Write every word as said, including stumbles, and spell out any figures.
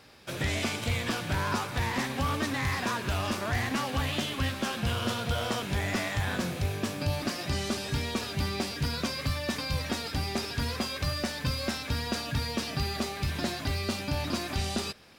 Thinking about that woman that I love ran away with another man.